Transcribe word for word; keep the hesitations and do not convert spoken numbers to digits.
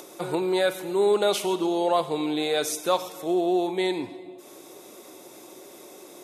هم يثنون صدورهم ليستخفوا منه